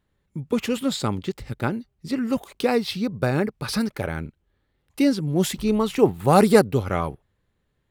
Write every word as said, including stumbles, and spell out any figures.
بہٕ چھس نہٕ سمجھتھ ہیکان ز لوٗکھ کیٛاز چھ یہ بینڈ پسند کران۔ تہنٛز موسیقی منٛز چھ واریاہ دہراو۔